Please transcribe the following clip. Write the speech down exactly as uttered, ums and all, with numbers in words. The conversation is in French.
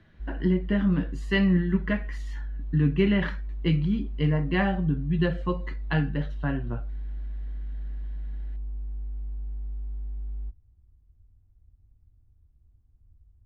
Les termes Sen-Lukacs, le Gellert-Hegy et la gare de Budafock-Albertfalva.